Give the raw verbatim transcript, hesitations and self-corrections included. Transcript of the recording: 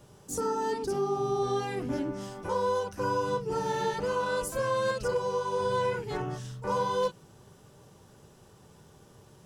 Adore him, oh come let us adore him, oh